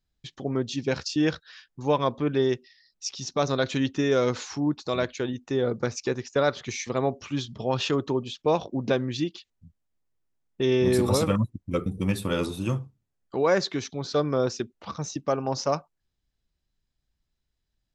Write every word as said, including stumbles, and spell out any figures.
pour me divertir, voir un peu les ce qui se passe dans l'actualité, heu, foot, dans l'actualité, heu, basket et cetera, parce que je suis vraiment plus branché autour du sport ou de la musique Donc et c'est ouais, principalement ce que tu vas consommer sur les réseaux sociaux? ouais, ce que je consomme, heu, c'est principalement ça.